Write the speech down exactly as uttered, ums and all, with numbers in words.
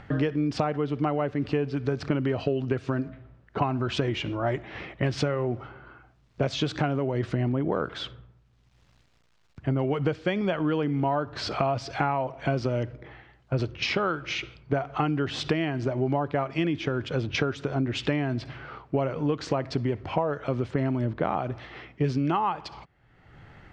Getting sideways with my wife and kids, that's going to be a whole different conversation, right? And so that's just kind of the way family works. And the the thing that really marks us out as a as a church that understands, that will mark out any church as a church that understands what it looks like to be a part of the family of God, is not